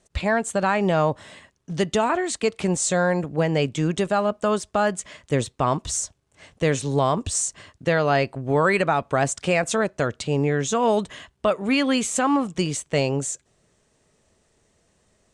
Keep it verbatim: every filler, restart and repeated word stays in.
parents that I know, the daughters get concerned when they do develop those buds. There's bumps. There's lumps. They're like worried about breast cancer at thirteen years old. But really, some of these things